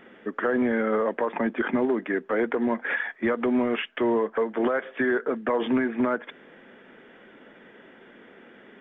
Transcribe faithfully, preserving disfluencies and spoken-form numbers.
Крайне опасная технология, поэтому я думаю, что власти должны знать